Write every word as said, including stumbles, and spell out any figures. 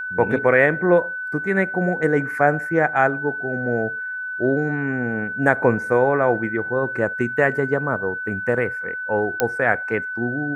Porque, Ujú. por ejemplo, tú tienes como en la infancia algo como un- una consola o videojuego que a ti te haya llamado, te interese. O, o sea, que tú